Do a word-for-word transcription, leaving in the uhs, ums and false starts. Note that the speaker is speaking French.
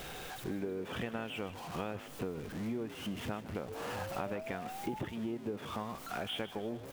Le freinage reste lui aussi simple avec un étrier de frein à chaque roue.